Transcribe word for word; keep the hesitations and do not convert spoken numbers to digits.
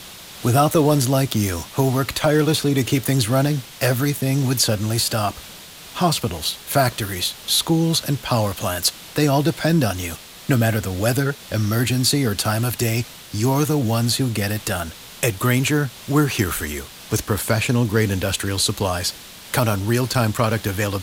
Without the ones like you, who work tirelessly to keep things running, everything would suddenly stop. Hospitals, factories, schools, and power plants, they all depend on you. No matter the weather, emergency, or time of day, you're the ones who get it done. At Grainger, we're here for you with professional-grade industrial supplies. Count on real-time product availability